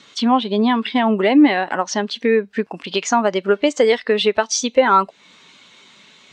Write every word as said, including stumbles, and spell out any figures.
Effectivement, j'ai gagné un prix à Angoulême. Alors c'est un petit peu plus compliqué que ça, on va développer. C'est-à-dire que j'ai participé à un